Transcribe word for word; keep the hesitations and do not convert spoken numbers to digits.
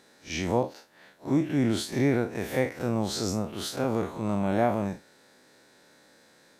живот, които илюстрират ефекта на осъзнатостта върху намаляването